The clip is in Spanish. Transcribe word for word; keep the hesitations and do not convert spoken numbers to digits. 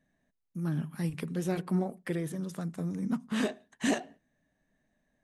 Bueno, hay que empezar como crees en los fantasmas y no.